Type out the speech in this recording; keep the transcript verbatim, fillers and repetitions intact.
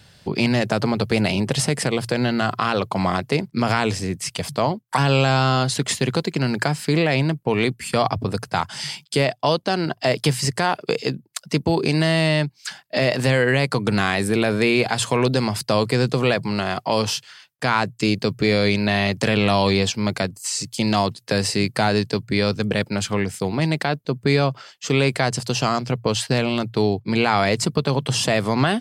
είναι τα άτομα τα οποία είναι intersex, αλλά αυτό είναι ένα άλλο κομμάτι. Μεγάλη συζήτηση και αυτό. Αλλά στο εξωτερικό τα κοινωνικά φύλλα είναι πολύ πιο αποδεκτά. Και όταν. Και φυσικά. Τύπου είναι ε, they're recognized, δηλαδή ασχολούνται με αυτό και δεν το βλέπουν ως κάτι το οποίο είναι τρελό ή ας πούμε κάτι της κοινότητας ή κάτι το οποίο δεν πρέπει να ασχοληθούμε. Είναι κάτι το οποίο σου λέει κάτσε αυτός ο άνθρωπος θέλει να του μιλάω έτσι, οπότε εγώ το σέβομαι